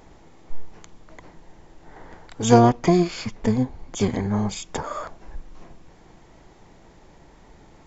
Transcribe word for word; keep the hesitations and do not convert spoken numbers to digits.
золотые хиты девяностых